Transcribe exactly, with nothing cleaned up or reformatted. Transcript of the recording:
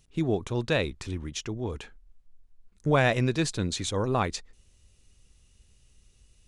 He walked all day till he reached a wood, where in the distance he saw a light.